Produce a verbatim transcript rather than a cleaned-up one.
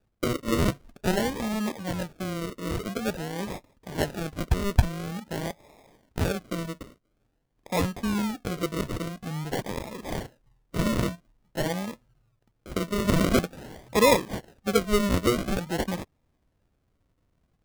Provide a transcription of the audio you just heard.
rely on one of the uh, individuals that have the people opinion that their favorite quarantine is a good thing in their lives. And it is, because when you go to the business